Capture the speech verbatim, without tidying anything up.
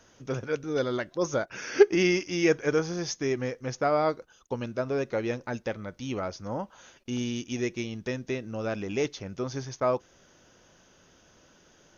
intolerantes de la lactosa. Y, y et- entonces este me, me estaba comentando de que habían alternativas, ¿no? Y, y de que intente no darle leche. Entonces he estado